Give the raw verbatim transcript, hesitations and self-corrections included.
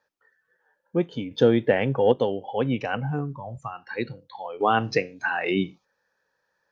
Wiki 最頂嗰度可以揀香港繁體同台灣正體